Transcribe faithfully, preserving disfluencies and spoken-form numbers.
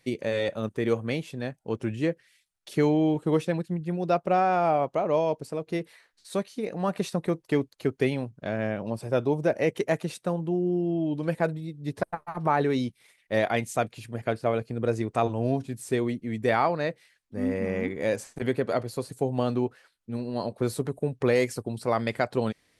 é, anteriormente, né? Outro dia, que eu, que eu gostaria muito de mudar pra, pra Europa, sei lá o quê. Só que uma questão que eu, que eu, que eu tenho, é, uma certa dúvida, é, que, é a questão do, do mercado de, de trabalho aí. É, a gente sabe que o mercado de trabalho aqui no Brasil tá longe de ser o, i- o ideal, né? Uhum. É, é, você vê que a pessoa se formando numa uma coisa super complexa, como, sei lá, mecatrônica.